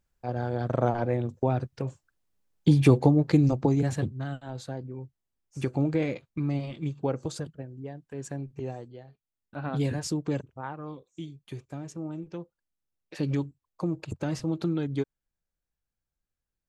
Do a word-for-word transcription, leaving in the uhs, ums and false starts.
para agarrar el cuarto. Y yo como que no podía hacer nada, o sea, yo, yo como que me, mi cuerpo se rendía ante esa entidad ya. Y Ajá. era súper raro. Y yo estaba en ese momento, o sea, yo como que estaba en ese momento donde yo